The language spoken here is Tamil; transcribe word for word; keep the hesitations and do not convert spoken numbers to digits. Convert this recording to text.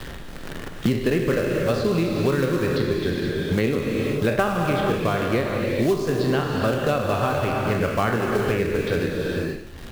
இத்திரைப்படம் வசூலில் ஓரளவு வெற்றி பெற்றது. மேலும் லதா மங்கேஷ்கர் பாடிய ஓ சஜ்னா பர்கா பஹார் ஹை என்ற பாடலுக்கு பெயர் பெற்றது.